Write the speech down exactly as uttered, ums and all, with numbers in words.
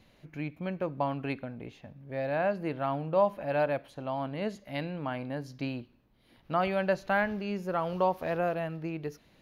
treatment of boundary condition, whereas the round off error epsilon is n minus d. Now you understand these round off error and the